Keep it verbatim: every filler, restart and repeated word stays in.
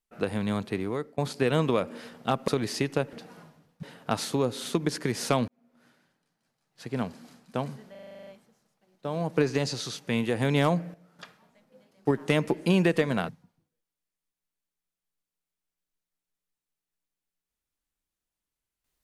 da reunião anterior, considerando-a, a solicita a sua subscrição. Isso aqui não. Então, então, a presidência suspende a reunião por tempo indeterminado.